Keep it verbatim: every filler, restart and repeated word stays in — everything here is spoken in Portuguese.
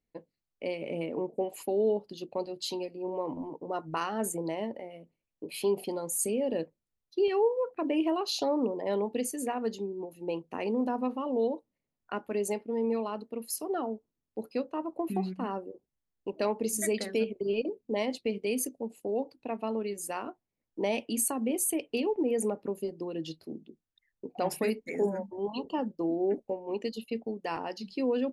é, é, um conforto, de quando eu tinha ali uma, uma base, né, é, enfim, financeira, que eu acabei relaxando, né? Eu não precisava de me movimentar e não dava valor a, por exemplo, no meu lado profissional, porque eu estava Uhum, confortável. Então, eu com precisei de certeza. perder, né, de perder esse conforto para valorizar, né, e saber ser eu mesma a provedora de tudo. Com Então, foi com certeza. muita dor, com muita dificuldade, que hoje eu